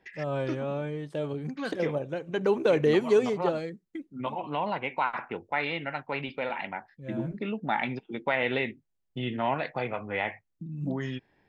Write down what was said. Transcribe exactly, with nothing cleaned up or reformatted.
Trời ơi, sao vẫn sao kiểu mà nó, nó đúng thời điểm nó dữ vậy nó trời. nó nó là cái quạt kiểu quay ấy, nó đang quay đi quay lại mà, thì Dạ. đúng cái lúc mà anh giơ cái que lên thì nó lại quay vào người anh. Ừ. Ui,